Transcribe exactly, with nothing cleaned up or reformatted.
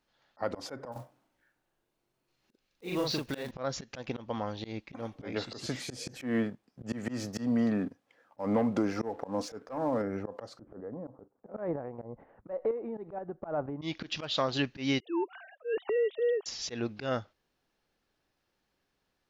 Ah, dans sept ans. Ils vont se plaindre pendant sept ans qu'ils n'ont pas mangé, qu'ils n'ont pas eu ceci. Si, si, si tu divises dix mille en nombre de jours pendant sept ans, euh, je vois pas ce que tu as gagné en fait. Ah, il a rien gagné. Mais eux, ils ne regardent pas l'avenir, que tu vas changer de pays et tout. C'est le gain.